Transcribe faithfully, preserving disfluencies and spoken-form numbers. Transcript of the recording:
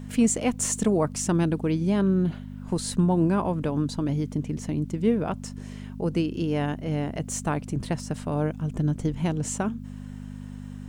Det finns ett stråk som ändå går igen hos många av dem som jag hittills har intervjuat. Och det är ett starkt intresse för alternativ hälsa.